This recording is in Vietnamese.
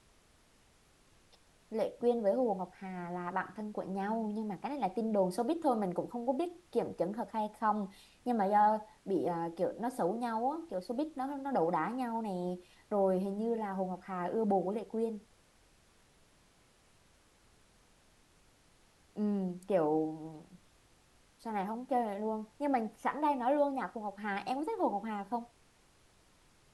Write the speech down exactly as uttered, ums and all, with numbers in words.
Lệ Quyên với Hồ Ngọc Hà là bạn thân của nhau, nhưng mà cái này là tin đồn showbiz thôi, mình cũng không có biết kiểm chứng thật hay không. Nhưng mà do bị à, kiểu nó xấu nhau á, kiểu showbiz nó nó đổ đá nhau nè, rồi hình như là Hồ Ngọc Hà ưa bồ của Lệ Quyên. Ừ, kiểu sau này không chơi lại luôn. Nhưng mình sẵn đây nói luôn, nhạc Hồ Ngọc Hà, em có thích Hồ Ngọc Hà không?